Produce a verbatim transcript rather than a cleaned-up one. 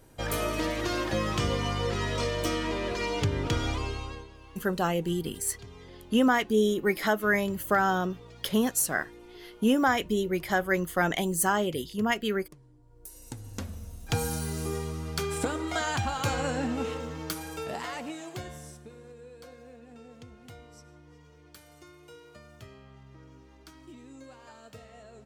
From diabetes. You might be recovering from cancer. You might be recovering from anxiety. You might be re- From my heart, I hear whispers. You are there.